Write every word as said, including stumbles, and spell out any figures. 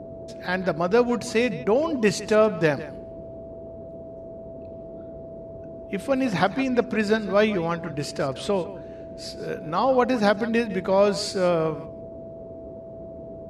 And the mother would say, don't disturb them. If one is happy in the prison, why you want to disturb? So, now what has happened is, because uh,